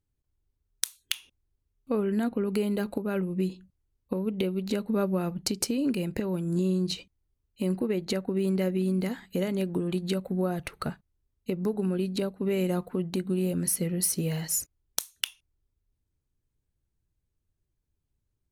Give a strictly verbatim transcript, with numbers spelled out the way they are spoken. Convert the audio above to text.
Olunaku lugenda kuba lubi. Obudde bujja kuba bwa butiti ng'empewo nnyingi. Enkuba ejja kubindabinda era n'eggulu lijja kubwatuka. Ebbugumu lijja kubeera ku diguli emu Celsius.